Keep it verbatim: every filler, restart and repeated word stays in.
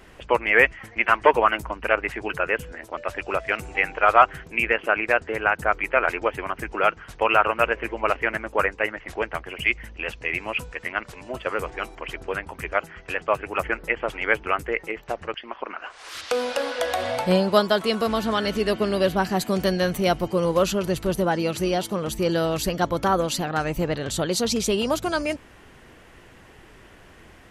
por nieve, ni tampoco van a encontrar dificultades en cuanto a circulación de entrada ni de salida de la capital, al igual si van a circular por las rondas de circunvalación eme cuarenta y eme cincuenta, aunque eso sí, les pedimos que tengan mucha precaución por si pueden complicar el estado de circulación esas nieves durante esta próxima jornada. En cuanto al tiempo, hemos amanecido con nubes bajas con tendencia a poco nubosos después de varios días con los cielos encapotados. Se agradece ver el sol. Eso sí, seguimos con ambiente